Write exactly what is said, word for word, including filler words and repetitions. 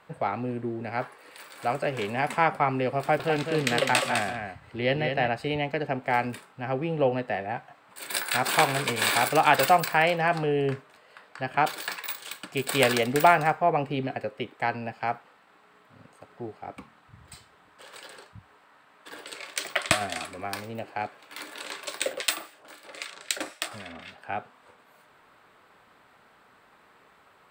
ขวามือดูนะครับเราจะเห็นนะครับค่าความเร็วค่อยๆเพิ่มขึ้นนะครับอ่าเหรียญในแต่ละชนิดนั้นก็จะทำการนะครับวิ่งลงในแต่ละนะครับช่องนั่นเองครับเราอาจจะต้องใช้นะครับมือนะครับเกี่ยเหรียญดูบ้างนะครับเพราะบางทีมันอาจจะติดกันนะครับสักครู่ครับอ่าประมาณนี้นะครับอ่านะครับ